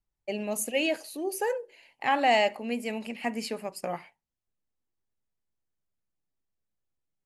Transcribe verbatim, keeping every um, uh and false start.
المصرية خصوصا اعلى كوميديا ممكن حد يشوفها بصراحة.